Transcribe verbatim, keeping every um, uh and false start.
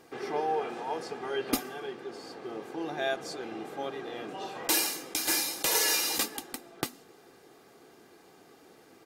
Control and also very dynamic is the full heads in fourteen inch.